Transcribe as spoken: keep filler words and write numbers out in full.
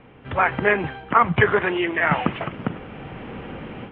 Black men, I'm bigger than you now.